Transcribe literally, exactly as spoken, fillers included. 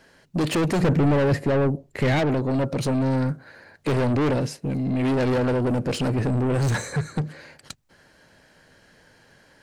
De hecho, esta es la primera vez que hablo, que hablo con una persona que es de Honduras. En mi vida había hablado con una persona que es de Honduras.